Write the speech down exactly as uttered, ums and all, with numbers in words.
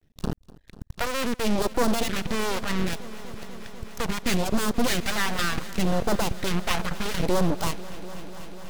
ต้องเล่นจริงรบกวนด้วยนะคะคือมันแบบสุดท้ายแข่งรถมาผู้ใหญ่ก็ลามาแข่งรถก็แบบเกรงใจทางผู้ใหญ่ด้วยเหมือนกัน